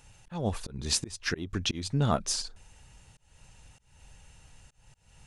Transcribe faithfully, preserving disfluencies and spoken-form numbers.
How often does this tree produce nuts?